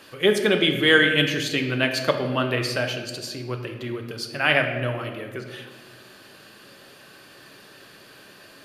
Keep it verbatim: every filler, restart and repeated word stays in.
It's going to be very interesting the next couple Monday sessions to see what they do with this. And I have no idea because